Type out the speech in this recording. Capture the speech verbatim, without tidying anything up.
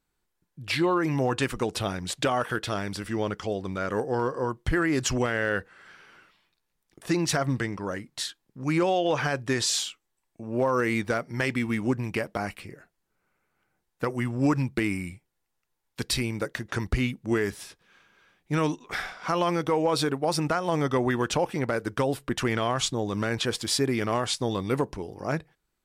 during more difficult times, darker times, if you want to call them that, or, or, or periods where things haven't been great, we all had this worry that maybe we wouldn't get back here, that we wouldn't be the team that could compete with, you know, how long ago was it? It wasn't that long ago we were talking about the gulf between Arsenal and Manchester City and Arsenal and Liverpool, right?